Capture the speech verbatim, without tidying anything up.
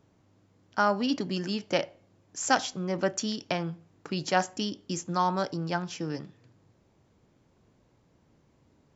are we to believe that such naivety and prejudice is normal in young children